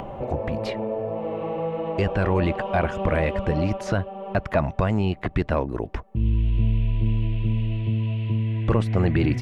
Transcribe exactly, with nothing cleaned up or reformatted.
купить. Это ролик архпроекта «Лица» от компании Capital Group. Просто наберите